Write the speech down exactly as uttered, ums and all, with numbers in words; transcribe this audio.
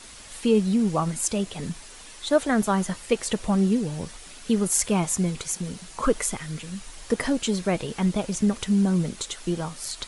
Fear you are mistaken. Chauvelin's eyes are fixed upon you all. He will scarce notice me. Quick, Sir Andrew. The coach is ready, and there is not a moment to be lost.